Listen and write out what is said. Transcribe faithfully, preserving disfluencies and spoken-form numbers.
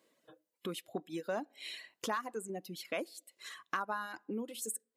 durchprobiere. Klar hatte sie natürlich recht, aber nur durch das